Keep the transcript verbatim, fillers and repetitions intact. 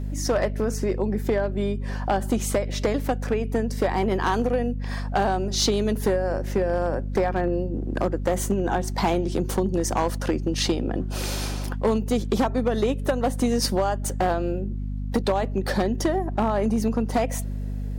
So etwas wie ungefähr wie äh, sich stellvertretend für einen anderen ähm, schämen, für, für deren oder dessen als peinlich empfundenes Auftreten schämen. Und ich, ich habe überlegt dann, was dieses Wort ähm, bedeuten könnte äh, in diesem Kontext.